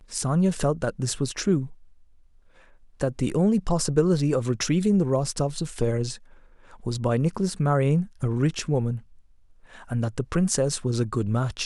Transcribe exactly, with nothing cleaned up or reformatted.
Sonia felt that this was true, that the only possibility of retrieving the Rostovs' affairs was by Nicholas marrying a rich woman, and that the princess was a good match.